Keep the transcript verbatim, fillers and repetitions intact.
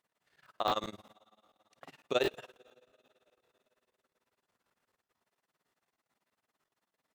Um, but